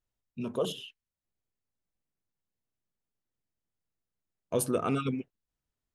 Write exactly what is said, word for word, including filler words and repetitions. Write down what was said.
نقاش. اصل انا